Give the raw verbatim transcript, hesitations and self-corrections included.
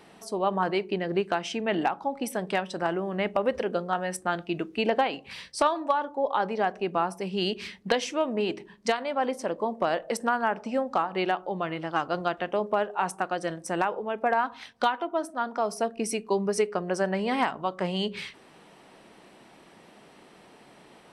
सोबा महादेव की नगरी काशी में लाखों की संख्या में श्रद्धालुओं ने पवित्र गंगा में स्नान की डुबकी लगाई। सोमवार को आधी रात के बाद से ही दशवमेध जाने वाली सड़कों पर स्नानार्थियों का रेला उमड़ने लगा। गंगा तटों पर आस्था का जन सैलाब उमड़ पड़ा। घाटों पर स्नान का उत्सव किसी कुंभ से कम नजर नहीं आया। वह कहीं